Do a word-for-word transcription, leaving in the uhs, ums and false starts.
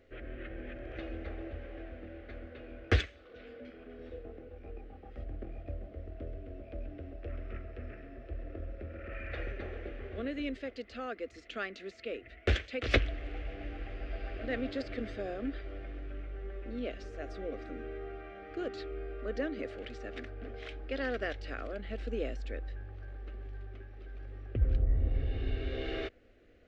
One of the infected targets is trying to escape. Take... Let me just confirm. Yes, that's all of them. Good. We're done here, forty-seven. Get out of that tower and head for the airstrip.